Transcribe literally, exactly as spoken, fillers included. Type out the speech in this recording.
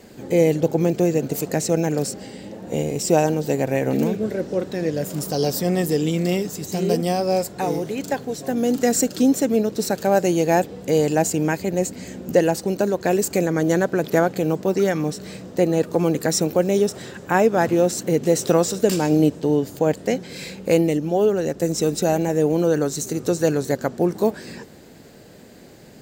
el documento de identificación a los eh, ciudadanos de Guerrero, ¿no? ¿Hay algún reporte de las instalaciones del I N E, si están sí. dañadas? Ahorita, justamente hace quince minutos acaba de llegar eh, las imágenes de las juntas locales que en la mañana planteaba que no podíamos tener comunicación con ellos. Hay varios eh, destrozos de magnitud fuerte en el módulo de atención ciudadana de uno de los distritos de los de Acapulco.